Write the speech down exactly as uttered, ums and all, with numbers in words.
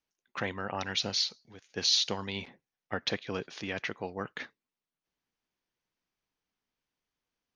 Kramer honors us with this stormy, articulate theatrical work.